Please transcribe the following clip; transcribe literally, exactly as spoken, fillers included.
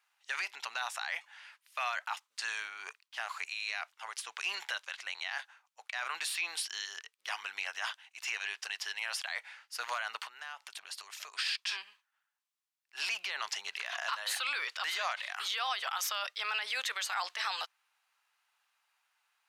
Jag vet inte om det är så här, för att du kanske är, har varit stor på internet väldigt länge, och även om det syns i gammelmedia, i tv-rutan, i tidningar och sådär, så var det ändå på nätet du blev stor först. Mm. Ligger det någonting i det? Eller? Absolut. Det absolut. Gör det? Ja, ja. Alltså, jag menar, YouTubers har alltid hamnat